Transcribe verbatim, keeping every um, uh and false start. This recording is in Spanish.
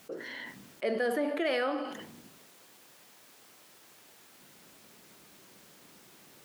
Entonces creo